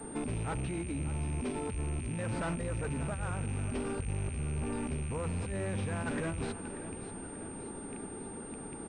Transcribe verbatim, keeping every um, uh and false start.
aqui nessa mesa de bar. Você já cansou